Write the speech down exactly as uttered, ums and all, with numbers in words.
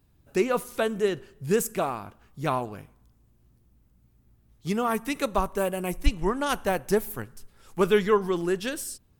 They offended this God, Yahweh. You know, I think about that and I think we're not that different. Whether you're religious